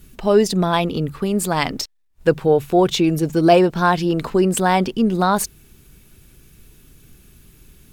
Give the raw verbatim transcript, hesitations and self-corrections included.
proposed mine in Queensland. The poor fortunes of the Labor Party in Queensland in last